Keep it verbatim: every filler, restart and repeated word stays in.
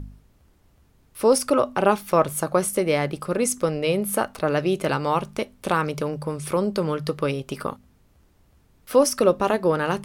Foscolo rafforza questa idea di corrispondenza tra la vita e la morte tramite un confronto molto poetico. Foscolo paragona la